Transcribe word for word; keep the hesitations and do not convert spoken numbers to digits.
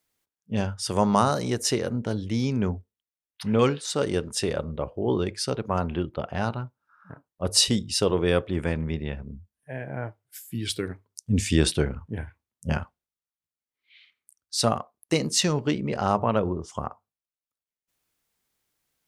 Ja, så hvor meget irriterer den dig lige nu? nul, så irriterer den dig overhovedet ikke, så er det bare en lyd, der er der. Ja. Og ti, så er du ved at blive vanvittig af den. Ja, fire stykker. En fire stykker. Ja. Ja. Så den teori, vi arbejder ud fra,